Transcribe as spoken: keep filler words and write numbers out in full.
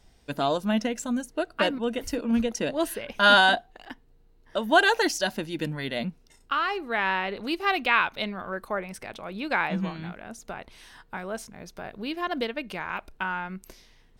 with all of my takes on this book, but I'm, we'll get to it when we get to it. We'll see. Uh, what other stuff have you been reading? I read, we've had a gap in our recording schedule. You guys mm-hmm. won't notice, but our listeners, but we've had a bit of a gap. Um,